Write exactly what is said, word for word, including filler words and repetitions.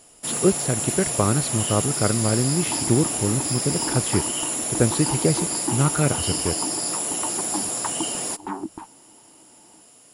أتھۍ سڑکہ پیٹھ پانس مقابلہٕ کرن والین نش سٹور کھولنس متعلق خدشہ تہٕ تمہ سۭتۍ ہیٚکہ اسہ ناکارٕ اثر پیتھ۔